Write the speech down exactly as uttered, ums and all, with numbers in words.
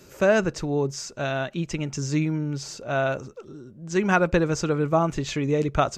further towards uh, eating into Zoom's. Uh, Zoom had a bit of a sort of advantage through the early parts